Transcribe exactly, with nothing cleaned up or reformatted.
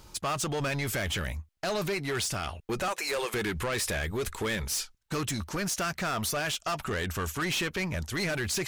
Responsible manufacturing. Elevate your style without the elevated price tag with Quince. Go to quince dot com slash upgrade for free shipping and three hundred sixty